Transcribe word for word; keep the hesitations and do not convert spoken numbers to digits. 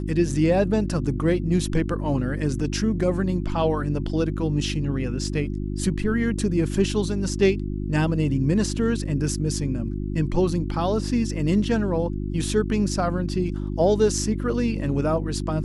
It is the advent of the great newspaper owner as the true governing power in the political machinery of the state, superior to the officials in the state, nominating ministers and dismissing them, imposing policies and, in general, usurping sovereignty, all this secretly and without responsibility.